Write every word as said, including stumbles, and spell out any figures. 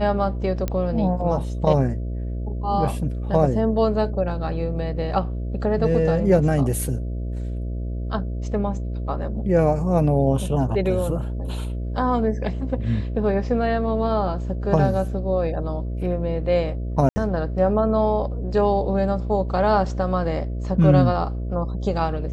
山っていうところに行きまして、ああ、はい。ここが吉野、なんかはい。千本桜が有名で、あ、行かれたことあえーいや、りますか？ないです。あ、してましたかでも。いや、あの、知らなんか知ってるなかったです。ような感じ。ああ、ですか。うん。でも吉野山は桜がはい。すごいあの有名で、はい。なんだろう、山の上、上の方から下まで桜うん。がの木があるんです